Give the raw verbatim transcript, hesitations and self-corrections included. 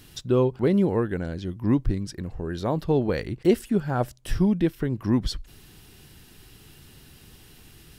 Though when you organize your groupings in a horizontal way, if you have two different groups